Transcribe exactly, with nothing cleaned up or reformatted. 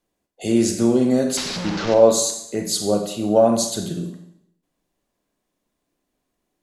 He's doing it because it's what he wants to do.